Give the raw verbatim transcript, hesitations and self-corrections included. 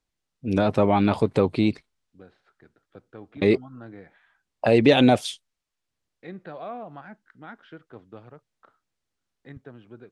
لا طبعا ناخد توكيل. بس كده، فالتوكيل هي... ضمان نجاح. هيبيع نفسه. انت اه معاك معاك شركة في ظهرك. انت مش بدأ